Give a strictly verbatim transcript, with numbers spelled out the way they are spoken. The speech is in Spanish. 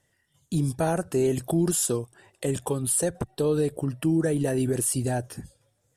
Imparte el curso "El concepto de cultura y la diversidad.